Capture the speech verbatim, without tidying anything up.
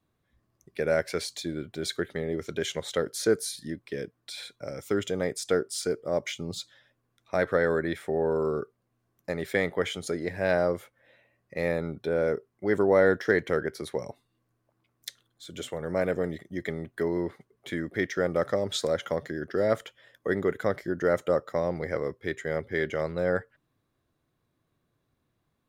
You get access to the Discord community with additional start sits. You get uh, Thursday night start sit options, high priority for any fan questions that you have, and uh, waiver wire trade targets as well. So just want to remind everyone, you, you can go to patreon.com slash conquer your draft, or you can go to conquer your draft dot com. We have a Patreon page on there.